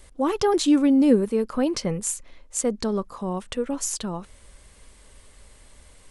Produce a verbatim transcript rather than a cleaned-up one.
"Why don't you renew the acquaintance?" said Dolokhov to Rostov.